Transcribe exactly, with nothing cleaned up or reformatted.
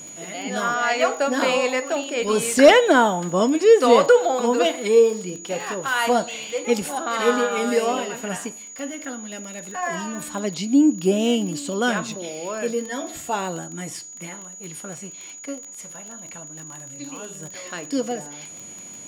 É, não, ah, eu também, não, ele é tão querido. Você não, vamos dizer. Todo mundo. Como é ele, que é teu Ai, fã. Ele, ele, ah, ele, ele olha e fala assim, cadê aquela mulher maravilhosa? Ah, ele não fala de ninguém, Solange. Amor. Ele não fala, mas dela, ele fala assim, você vai lá naquela mulher maravilhosa? Ai, tu vai assim,